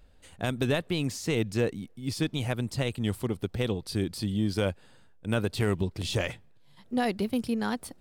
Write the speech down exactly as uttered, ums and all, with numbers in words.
Um, but that being said, uh, you, you certainly haven't taken your foot off the pedal, to, to use a, another terrible cliche. No, definitely not.